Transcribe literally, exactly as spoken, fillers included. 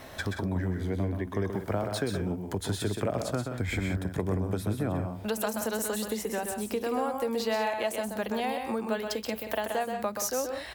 Chvilku můžu vyzvednout kdykoliv po práci nebo po cestě do práce, takže mě to problém vůbec nedělá. Dostala jsem se do složitých situací díky tomu, tím, že já jsem v Brně, můj balíček je v Praze v boxu